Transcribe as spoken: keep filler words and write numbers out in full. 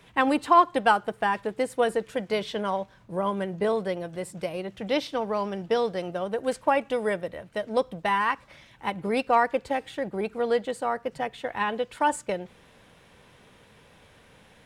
And we talked about the fact that this was a traditional Roman building of this date, a traditional Roman building, though, that was quite derivative, that looked back at Greek architecture, Greek religious architecture, and Etruscan